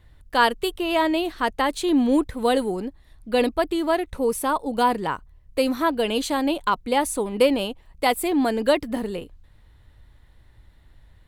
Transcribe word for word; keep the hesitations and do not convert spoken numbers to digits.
कार्तिकेयाने हाताची मूठ वळवून गणपतीवर ठोसा उगारला तेव्हा गणेशाने आपल्या सोंडेने त्याचे मनगट धरले.